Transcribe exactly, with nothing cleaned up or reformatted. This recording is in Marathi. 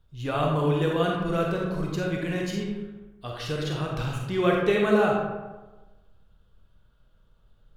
या मौल्यवान पुरातन खुर्च्या विकण्याची अक्षरशः धास्ती वाटतेय मला.